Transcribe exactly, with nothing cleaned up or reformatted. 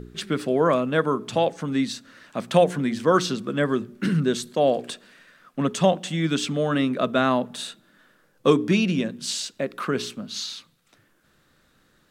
before. I never taught from these, I've taught from these verses, but never this thought. I want to talk to you this morning about obedience at Christmas.